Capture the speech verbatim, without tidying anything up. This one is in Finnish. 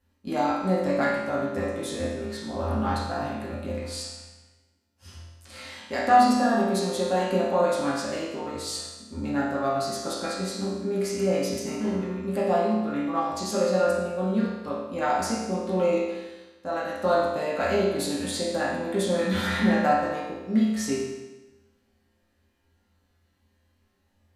Ja melkein kaikki toimittajat kysyivät, että miksi mulla on naispäähenkilö kirjassa. Ja tämä on siis tällainen kysymys, jota ikinä Pohjoismaissa ei tulisi minä tavalla, siis, koska siis, no, miksi ei, siis, niin kuin, mikä tämä juttu niin on, siis se oli sellaista niin kuin juttu. Ja sitten kun tuli tällainen toimittaja, joka ei kysynyt sitä, niin mä kysyin häneltä, että niin kuin, miksi